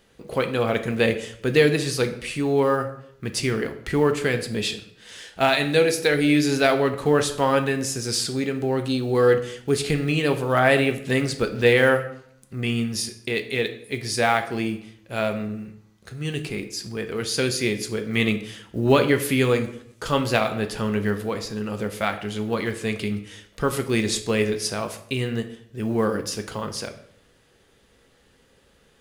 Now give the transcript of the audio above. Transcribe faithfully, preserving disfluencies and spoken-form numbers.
quite know how to convey. But there, this is like pure material, pure transmission. Uh, and notice there he uses that word correspondence as a Swedenborgy word, which can mean a variety of things, but there means it, it exactly um, communicates with or associates with, meaning what you're feeling comes out in the tone of your voice and in other factors, and what you're thinking perfectly displays itself in the words, the concept.